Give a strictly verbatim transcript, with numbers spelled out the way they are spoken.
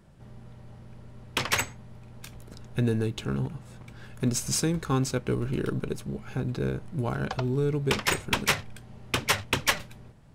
and then they turn off. And it's the same concept over here, but it's had to wire a little bit differently.